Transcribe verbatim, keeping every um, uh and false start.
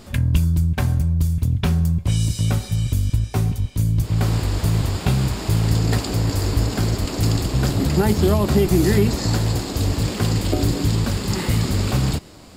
It's nice they're all taking grease.